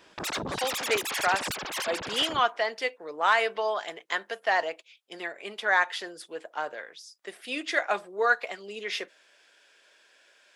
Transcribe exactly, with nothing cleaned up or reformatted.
cultivate trust by being authentic, reliable, and empathetic in their interactions with others. The future of work and leadership